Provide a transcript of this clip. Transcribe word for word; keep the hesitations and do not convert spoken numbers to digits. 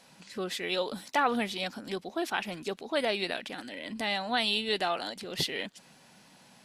就是有大部分时间可能就不会发生，你就不会再遇到这样的人。但万一遇到了，就是